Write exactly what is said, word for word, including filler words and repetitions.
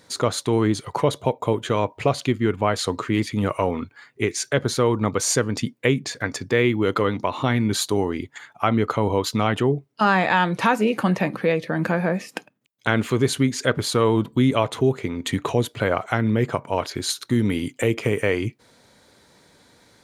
discuss stories across pop culture, plus give you advice on creating your own. It's episode number seventy-eight, and today we're going behind the story. I'm your co-host, Nigel. I am Tazzy, content creator and co-host. And for this week's episode, we are talking to cosplayer and makeup artist Gumi, aka